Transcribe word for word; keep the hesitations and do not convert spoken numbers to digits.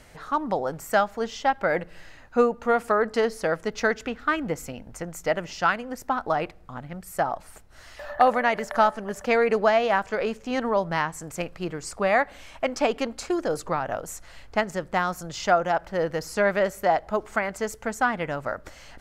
Humble and selfless shepherd who preferred to serve the church behind the scenes instead of shining the spotlight on himself. Overnight, his coffin was carried away after a funeral mass in Saint Peter's Square and taken to those grottos. Tens of thousands showed up to the service that Pope Francis presided over.